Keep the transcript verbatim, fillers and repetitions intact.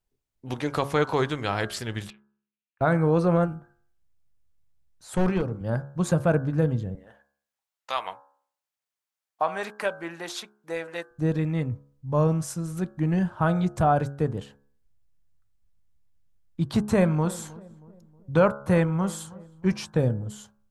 Bugün kafaya koydum ya, hepsini bil. Kanka o zaman soruyorum ya. Bu sefer bilemeyeceksin ya. Tamam. Amerika Birleşik Devletleri'nin bağımsızlık günü hangi tarihtedir? iki Temmuz, dört Temmuz, üç Temmuz.